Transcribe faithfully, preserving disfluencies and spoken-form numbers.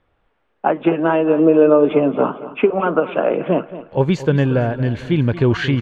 a gennaio del millenovecentocinquantasei. Sì. Ho visto nel, nel film che è uscito